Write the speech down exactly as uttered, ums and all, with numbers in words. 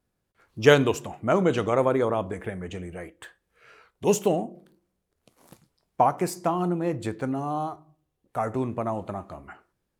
जय हिंद दोस्तों, मैं हूं मेजर गौरव और आप देख रहे हैं मेजरली राइट। दोस्तों, पाकिस्तान में जितना कार्टून पना उतना कम है।